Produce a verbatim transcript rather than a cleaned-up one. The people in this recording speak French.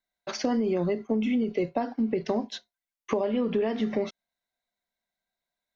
Personne ayant répondu n'était pas compétente pour aller au-delà du constat.